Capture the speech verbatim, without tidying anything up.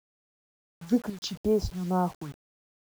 выключи песню нахуй